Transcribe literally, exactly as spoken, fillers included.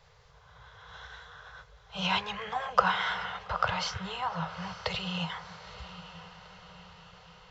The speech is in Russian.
Я немного покраснела внутри.